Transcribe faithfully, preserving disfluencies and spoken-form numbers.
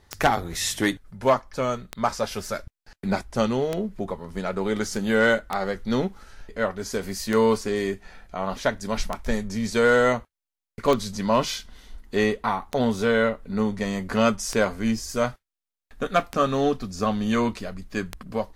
Carey Street, Brockton, Massachusetts. N'attendons pour qu'on vienne adorer le Seigneur avec nous. Heure de service, c'est euh, chaque dimanche matin, dix heures, école du dimanche. Et à onze heures, nous gagnons un grand service. Donc, n'attendons tous les amis qui habitent